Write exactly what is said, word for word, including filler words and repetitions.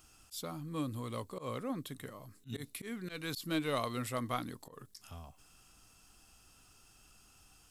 munhåla och öron tycker jag. Mm. Det är kul när det smäller av en champagnekork. Ja.